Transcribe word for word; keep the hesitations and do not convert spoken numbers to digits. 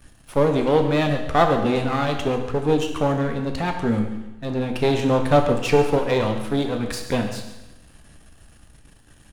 for the old man had probably an eye to a privileged corner in the tap-room, and an occasional cup of cheerful ale free of expense.